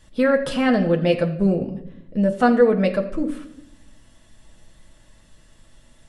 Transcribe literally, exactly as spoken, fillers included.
Here a cannon would make a boom, and the thunder would make a poof.